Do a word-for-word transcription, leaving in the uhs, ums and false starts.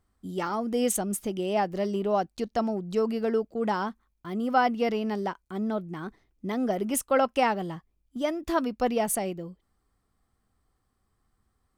ಯಾವ್ದೇ ಸಂಸ್ಥೆಗೆ ಅದ್ರಲ್ಲಿರೋ ಅತ್ಯುತ್ತಮ ಉದ್ಯೋಗಿಗಳು ಕೂಡ ಅನಿವಾರ್ಯರೇನಲ್ಲ ಅನ್ನೋದ್ನ ನಂಗ್ ಅರಗಿಸ್ಕೊಳಕ್ಕೇ ಆಗಲ್ಲ. ಎಂಥ ವಿಪರ್ಯಾಸ ಇದು!